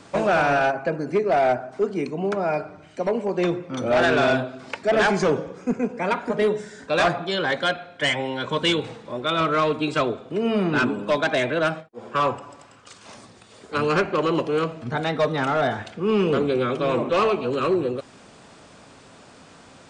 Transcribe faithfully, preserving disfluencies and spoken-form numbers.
Là trong truyền thuyết là ước gì cũng muốn uh, cá bóng phô tiêu. Ừ. Ở đây là cá lóc chiên xù, cá lóc phô tiêu, cá lóc với lại có tràng khô tiêu, còn cá rô chiên xù. Ừ. Làm con cá tràng trước đó. Không. Ăn hết cơm với mực nữa. Thanh ăn cơm nhà nó rồi à? Ừ. Ăn giờ nhỏ cơm, có chịu nổi.